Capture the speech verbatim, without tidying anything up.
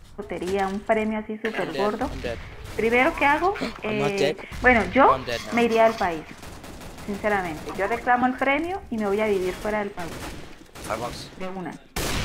lotería, un premio así súper gordo, primero que hago, eh, bueno, yo me iría del país, sinceramente. Yo reclamo el premio y me voy a vivir fuera del país. De una.